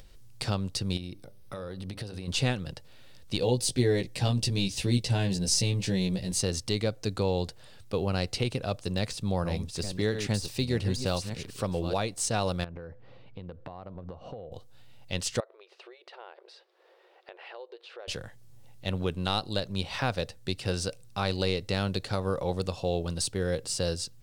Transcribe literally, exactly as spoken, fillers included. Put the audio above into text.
come to me, or because of the enchantment, the old spirit come to me three times in the same dream and says, dig up the gold. But when I take it up the next morning, the spirit transfigured himself from a white salamander in the bottom of the hole and struck me three times and held the treasure and would not let me have it because I lay it down to cover over the hole when the spirit says,